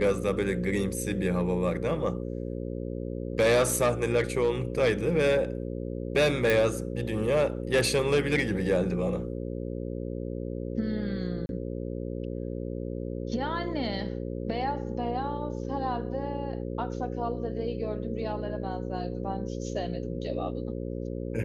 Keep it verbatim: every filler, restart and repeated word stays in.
Biraz daha böyle grimsi bir hava vardı ama beyaz sahneler çoğunluktaydı ve bembeyaz bir dünya yaşanılabilir gibi geldi bana. Hmm. Yani beyaz beyaz herhalde aksakallı dedeyi gördüğüm rüyalara benzerdi. Ben hiç sevmedim bu cevabını.